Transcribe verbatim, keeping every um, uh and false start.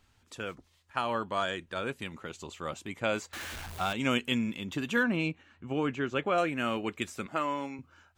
to power by dilithium crystals for us because, uh, you know, in Into the Journey, Voyager's like, well, you know, what gets them home